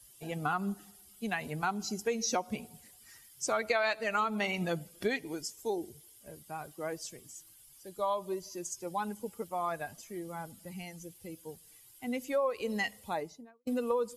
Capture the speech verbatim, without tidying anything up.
Your mum, you know, your mum, she's been shopping. So I go out there and I mean the boot was full of uh, groceries. So God was just a wonderful provider through um, the hands of people. And if you're in that place, you know, when the Lord's